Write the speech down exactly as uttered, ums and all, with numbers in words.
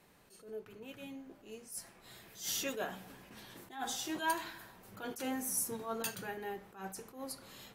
going to be needing is sugar. Now sugar contains smaller granite particles